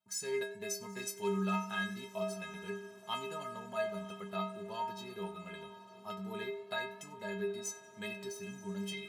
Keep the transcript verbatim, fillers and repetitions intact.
Oxide dismutase പോലുള്ള anti ഓക്സിഡന്റുകൾ അമിതവണ്ണവുമായി ബന്ധപ്പെട്ട ഉപാപചയ രോഗങ്ങളിലും അതുപോലെ ടൈപ്പ് ടു ഡയബറ്റീസ് മെലിറ്റസിലും ഗുണം ചെയ്യും.